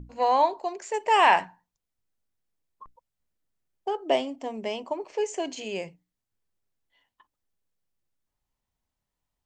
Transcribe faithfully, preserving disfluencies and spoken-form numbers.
Bom, como que você tá? Tô bem também. Como que foi seu dia?